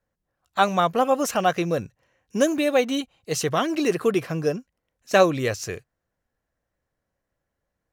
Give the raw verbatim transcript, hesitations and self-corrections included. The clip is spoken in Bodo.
आं माब्लाबाबो सानाखैमोन नों बेबायदि एसेबां गिलिरखौ दैखांगोन। जावलियासो!